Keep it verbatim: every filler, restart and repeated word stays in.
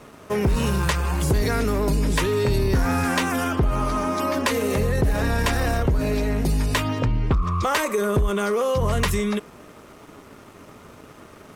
My girl wanna roll one thing.